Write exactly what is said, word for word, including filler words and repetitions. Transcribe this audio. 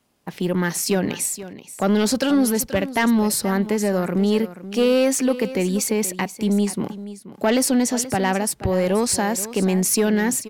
Afirmaciones. Cuando nosotros nos despertamos o antes de dormir, ¿qué es lo que te dices a ti mismo? ¿Cuáles son esas palabras poderosas que mencionas